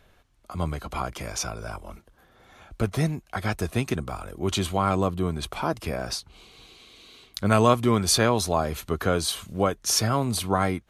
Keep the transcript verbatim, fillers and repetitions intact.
I'm going to make a podcast out of that one. But then I got to thinking about it, which is why I love doing this podcast. And I love doing the sales life because what sounds right